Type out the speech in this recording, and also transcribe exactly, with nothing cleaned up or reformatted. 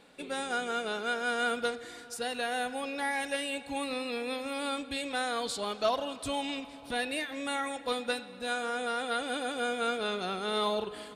سلام عليكم بما صبرتم فنعم عقبى الدار.